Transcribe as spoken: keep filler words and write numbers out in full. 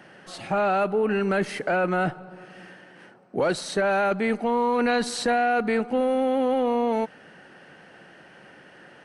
أصحاب المشأمة والسابقون السابقون